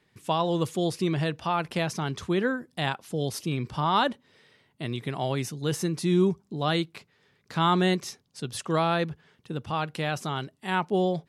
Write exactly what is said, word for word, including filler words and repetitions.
Follow the Full Steam Ahead podcast on Twitter at Full Steam Pod. And you can always listen to, like, comment, subscribe to the podcast on Apple,